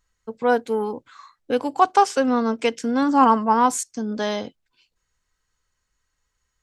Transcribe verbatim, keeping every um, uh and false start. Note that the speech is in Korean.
그래도 외국 같았으면은 꽤 듣는 사람 많았을 텐데.